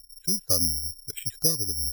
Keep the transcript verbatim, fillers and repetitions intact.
so suddenly that she startled me.